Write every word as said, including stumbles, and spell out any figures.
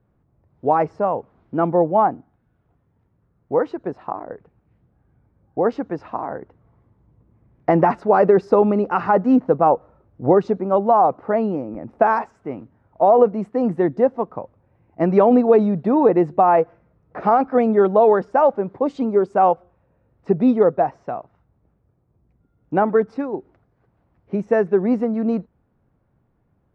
Why so? Number one, worship is hard. Worship is hard. And that's why there's so many ahadith about worshiping Allah, praying and fasting. All of these things, they're difficult. And the only way you do it is by conquering your lower self and pushing yourself to be your best self. Number two, he says the reason you need